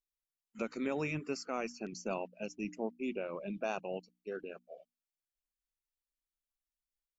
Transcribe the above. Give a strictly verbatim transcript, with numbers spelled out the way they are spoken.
The Chameleon disguised himself as the Torpedo and battled Daredevil.